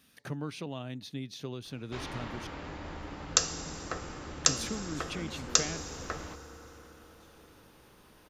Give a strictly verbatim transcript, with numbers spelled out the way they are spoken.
Commercial lines needs to listen to this conversation. Consumers changing fast.